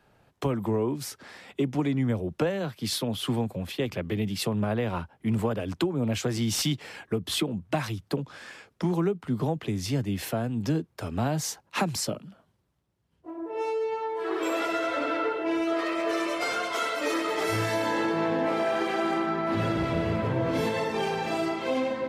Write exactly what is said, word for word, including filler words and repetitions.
Paul Groves. Et pour les numéros pairs, qui sont souvent confiés avec la bénédiction de Mahler à une voix d'alto, mais on a choisi ici l'option baryton pour le plus grand plaisir des fans de Thomas Hampson.